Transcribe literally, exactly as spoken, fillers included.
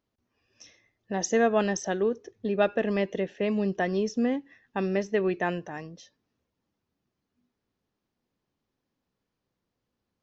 La seva bona salut li va permetre fer muntanyisme amb més de vuitanta anys.